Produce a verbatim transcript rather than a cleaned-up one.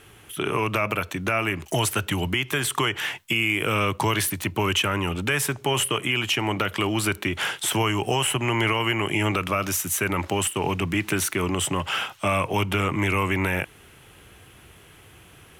odabrati da li ostati u obiteljskoj i e, koristiti povećanje od deset posto ili ćemo dakle uzeti svoju osobnu mirovinu i onda dvadeset sedam posto od obiteljske, odnosno e, od mirovine